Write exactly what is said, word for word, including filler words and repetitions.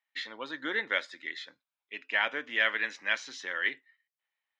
It was a good investigation. It gathered the evidence necessary